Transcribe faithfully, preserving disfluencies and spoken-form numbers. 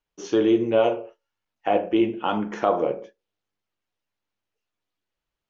cylinder had been uncovered.